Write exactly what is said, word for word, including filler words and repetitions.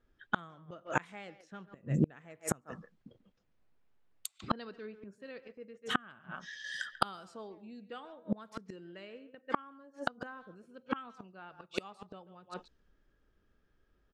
Um, but I had something that, you know, I had something. And number three, consider if it is time. Uh, so you don't want to delay the promise of God, because this is a promise from God, but you also don't want to